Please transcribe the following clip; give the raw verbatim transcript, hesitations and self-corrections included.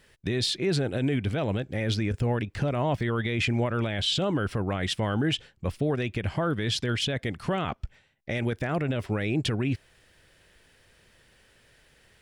This isn't a new development, as the authority cut off irrigation water last summer for rice farmers before they could harvest their second crop. And without enough rain to refill